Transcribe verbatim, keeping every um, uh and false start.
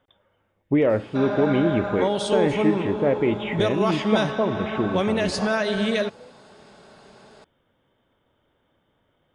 威尔斯国民议会暂时旨在被权力下放的事务上立法。